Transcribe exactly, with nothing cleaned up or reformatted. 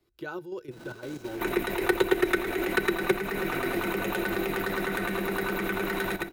کیا وہ انتہائی